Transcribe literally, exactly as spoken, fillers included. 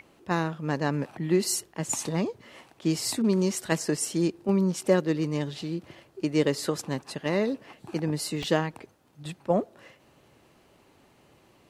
par Madame Luce Asselin, qui est sous-ministre associée au ministère de l'Énergie et des Ressources naturelles, et de Monsieur Jacques Dupont,